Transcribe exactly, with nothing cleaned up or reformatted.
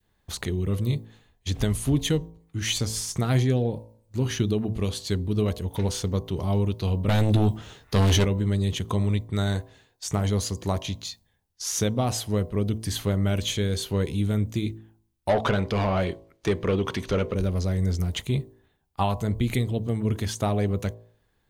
úrovni, že ten Foodshop už sa snažil dlhšiu dobu proste budovať okolo seba tú auru toho brandu, toho, že robíme niečo komunitné, snažil sa tlačiť seba, svoje produkty, svoje merče, svoje eventy, okrem toho aj tie produkty, ktoré predáva za iné značky, ale ten Peek and Kloppenburg je stále iba tak